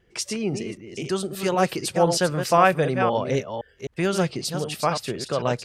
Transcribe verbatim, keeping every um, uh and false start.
sixteens, it, it doesn't feel like it's one seventy-five anymore. It, it feels like it's much faster. It's got like